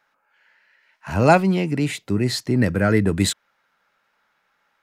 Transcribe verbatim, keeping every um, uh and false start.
Hlavně, když turisty nebrali do biskupu.